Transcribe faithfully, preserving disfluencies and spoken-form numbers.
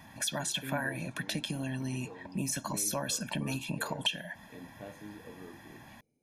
makes Rastafari a particularly musical source of Jamaican culture.